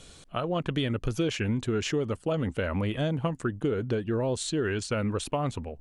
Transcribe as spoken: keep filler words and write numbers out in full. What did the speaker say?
I want to be in a position to assure the Fleming family and Humphrey Good that you're all serious and responsible.